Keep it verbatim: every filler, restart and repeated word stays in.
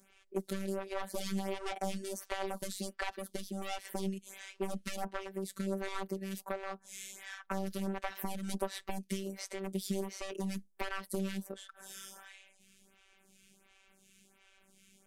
Η καινούργια φλένα είναι έννοια στέλεχωση. Κάποιος που έχει μια ευθύνη. Είναι πάρα πολύ δύσκολο, δεν είναι εύκολο. Αλλά το να μεταφέρουμε το σπίτι στην επιχείρηση είναι τεράστιο λάθος.